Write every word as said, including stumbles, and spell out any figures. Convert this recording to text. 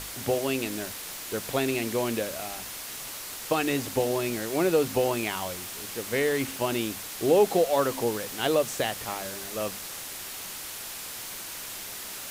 bowling, and they're they're planning on going to uh, Fun Is Bowling or one of those bowling alleys. It's a very funny local article written. I love satire, and I love